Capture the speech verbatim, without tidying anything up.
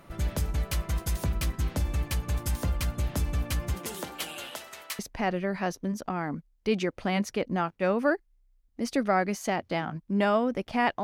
Patted her husband's arm. Did your plants get knocked over? Mister Vargas sat down. No, the cat